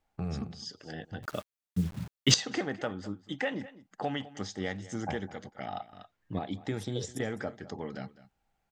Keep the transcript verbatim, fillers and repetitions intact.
うん、そうですよね。なんか、うん、一生懸命多分いかにコミットしてやり続けるかとか、まあ一定の日にちでやるかっていうところで